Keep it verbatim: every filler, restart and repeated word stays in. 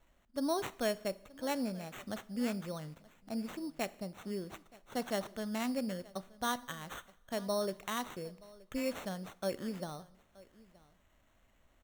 The most perfect cleanliness must be enjoined, and disinfectants used, such as permanganate of potash, carbolic acid, Pearson's or Izal.